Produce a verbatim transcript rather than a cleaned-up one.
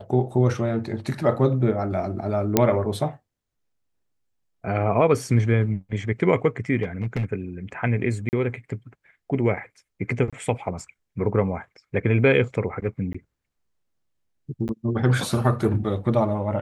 قوة قوة شوية. انت انت بتكتب اكواد ب- على على على الورق برضه صح؟ اه آه، بس مش ب... مش بيكتبوا اكواد كتير، يعني ممكن في الامتحان الاس بي يقول لك اكتب كود واحد، يكتب في صفحه مثلا بروجرام واحد، لكن الباقي اختر وحاجات من دي. ما بحبش الصراحة اكتب كود على ورق.